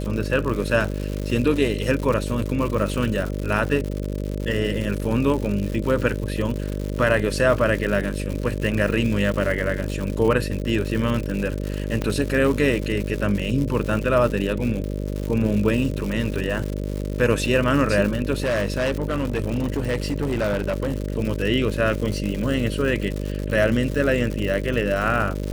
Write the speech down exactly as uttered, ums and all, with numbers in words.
razón de ser, porque o sea, siento que es el corazón, es como el corazón ya, late eh, en el fondo con un tipo de percusión para que, o sea, para que la canción pues tenga ritmo ya, para que la canción cobre sentido, ¿sí me van a entender? Entonces creo que, que, que también es importante la batería como, como un buen instrumento ya. Pero sí, hermano, realmente, o sea, esa época nos dejó muchos éxitos y la verdad, pues, como te digo, o sea, coincidimos en eso de que realmente la identidad que le da